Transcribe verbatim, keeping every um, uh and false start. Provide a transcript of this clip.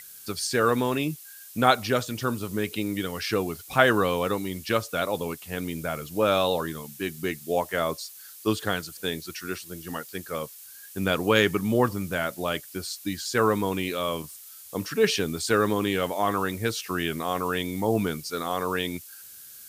of ceremony, not just in terms of making, you know, a show with pyro. I don't mean just that, although it can mean that as well, or, you know, big, big walkouts, those kinds of things, the traditional things you might think of in that way. But more than that, like this, the ceremony of um, tradition, the ceremony of honoring history and honoring moments and honoring